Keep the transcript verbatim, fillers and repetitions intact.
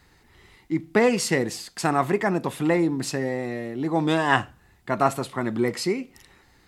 Οι Pacers ξαναβρήκανε το Flame σε λίγο με κατάσταση που είχαν μπλέξει.